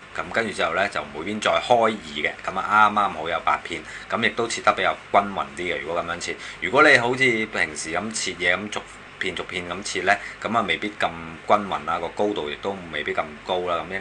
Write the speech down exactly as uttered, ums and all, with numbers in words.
咁跟住之後呢，就每邊再開二嘅，咁啊啱啱好有八片，咁亦都切得比較均勻啲嘅。如果咁樣切，如果你好似平時咁切嘢咁逐片逐片咁切呢，咁啊未必咁均勻啦，個高度亦都未必咁高啦。咁